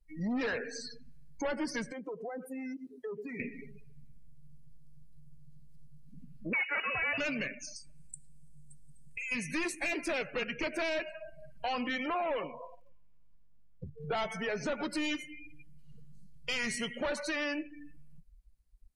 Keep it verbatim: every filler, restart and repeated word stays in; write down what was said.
years, twenty sixteen to twenty eighteen. Amendments. Is this M T E F predicated on the loan that the executive is requesting